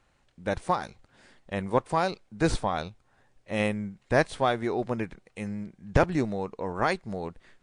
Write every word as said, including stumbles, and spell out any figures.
that file. And what file? This file. And that's why we opened it in W mode or write mode,